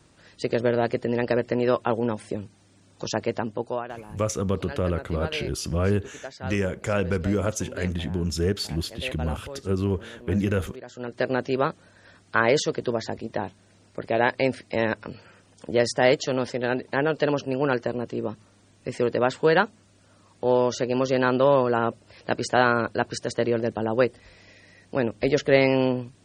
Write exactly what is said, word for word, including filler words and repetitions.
Sí que es verdad que tendrían que haber tenido alguna opción. Was aber totaler Quatsch ist, weil der Karl Berbür hat sich eigentlich über uns selbst lustig gemacht. Also, wenn ihr da... a eso que tú vas a quitar, porque ahora eh, ya está hecho, no, ahora no tenemos ninguna alternativa. Es decir, o te vas fuera o seguimos llenando la, la, pista, la pista exterior del Palauet. Bueno, ellos creen